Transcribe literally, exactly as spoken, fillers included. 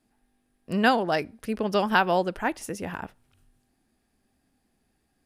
no, like people don't have all the practices you have.